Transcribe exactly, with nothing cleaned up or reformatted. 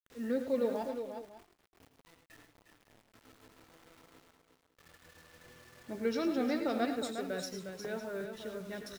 le colorant. Donc le jaune, j'en mets pas mal parce que bah, c'est une couleur euh, qui revient